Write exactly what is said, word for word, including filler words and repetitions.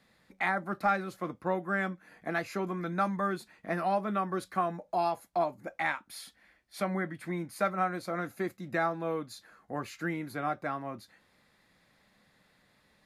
advertisers for the program, and I show them the numbers, and all the numbers come off of the apps. Somewhere between seven hundred, seven hundred fifty downloads or streams. They're not downloads.